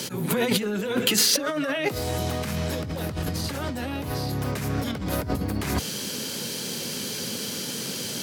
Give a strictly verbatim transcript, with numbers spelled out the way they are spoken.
The way you look is so nice, so nice.